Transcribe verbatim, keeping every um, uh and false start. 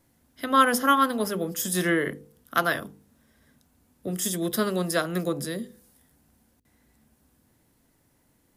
해마를 사랑하는 것을 멈추지를 않아요. 멈추지 못하는 건지 않는 건지.